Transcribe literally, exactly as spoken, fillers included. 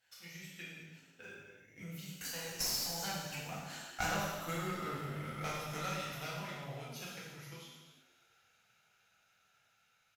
juste euh, une vie très sans âme, tu vois. Alors que, euh, alors que là, il, vraiment, il en retire quelque chose.